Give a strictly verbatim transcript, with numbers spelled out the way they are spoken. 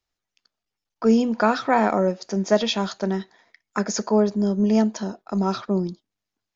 Guím gach rath oraibh don deireadh seachtaine agus a gcomhar na mblianta amach romhainn.